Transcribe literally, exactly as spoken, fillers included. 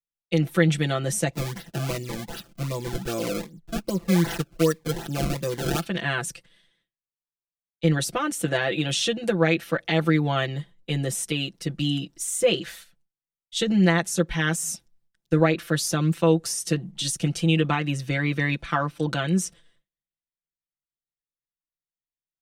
infringement on the Second Amendment a moment ago. People who support this law, though, they often ask, in response to that, you know, shouldn't the right for everyone in the state to be safe, shouldn't that surpass the right for some folks to just continue to buy these very, very powerful guns?